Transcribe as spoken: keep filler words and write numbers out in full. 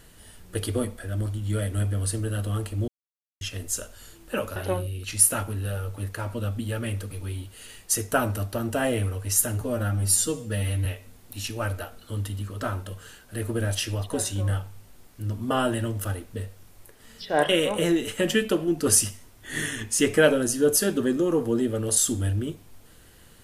perché poi per l'amor di Dio eh, noi abbiamo sempre dato anche molta licenza, però cari, ci sta quel, quel capo d'abbigliamento che quei settanta ottanta euro che sta ancora messo bene, dici guarda non ti dico tanto, recuperarci qualcosina certo. no, male non farebbe. Certo. E, e a un certo punto si, si è creata una situazione dove loro volevano assumermi